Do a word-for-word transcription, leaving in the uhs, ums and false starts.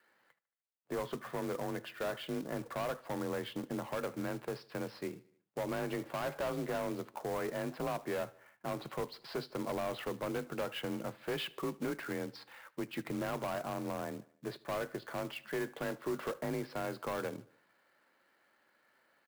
They also perform their own extraction and product formulation in the heart of Memphis, Tennessee. While managing five thousand gallons of koi and tilapia, Ounce of Hope's system allows for abundant production of fish poop nutrients, which you can now buy online. This product is concentrated plant food for any size garden.